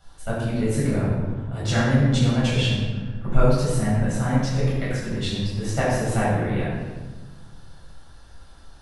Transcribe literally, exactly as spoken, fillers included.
A few days ago, a German geometrician proposed to send a scientific expedition to the steppes of Siberia.